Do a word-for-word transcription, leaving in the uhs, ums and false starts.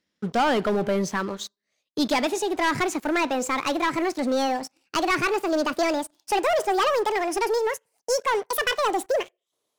de cómo pensamos. Y que a veces hay que trabajar esa forma de pensar, hay que trabajar nuestros miedos, hay que trabajar nuestras limitaciones, sobre todo nuestro diálogo interno con nosotros mismos y con esa parte de autoestima.